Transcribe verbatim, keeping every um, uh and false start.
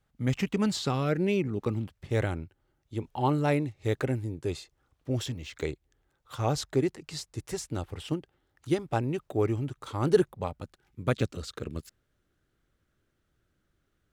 مےٚ چھ تمن سارنٕے لوٗکن ہنٛد پھیران یم آن لاین ہیکرن ہنٛدۍ دٔسۍ پونٛسہٕ نِش گٔیۍ، خاصکرِتھ أکس تِتھس نفرٕ سنٛد ییٚمۍ پنٛنہ کورِ ہنٛد خاندرٕ باپت بچت ٲس کٔرمٕژ۔